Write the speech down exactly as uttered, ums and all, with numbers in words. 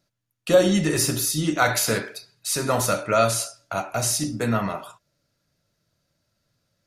Caïd Essebsi accepte, cédant sa place à Hassib Ben Ammar.